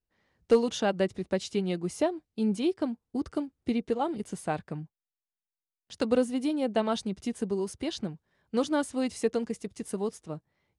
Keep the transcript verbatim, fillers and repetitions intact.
то лучше отдать предпочтение гусям, индейкам, уткам, перепелам и цесаркам. Чтобы разведение домашней птицы было успешным, нужно освоить все тонкости птицеводства